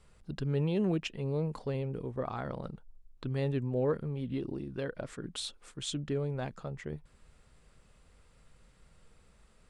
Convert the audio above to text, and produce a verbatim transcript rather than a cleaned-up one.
The dominion which England claimed over Ireland demanded more immediately their efforts for subduing that country.